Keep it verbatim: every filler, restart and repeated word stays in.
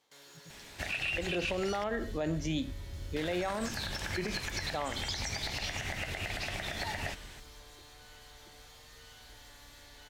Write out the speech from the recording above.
என்று சொன்னாள் வஞ்சி. இளையான் பிடித்தான்.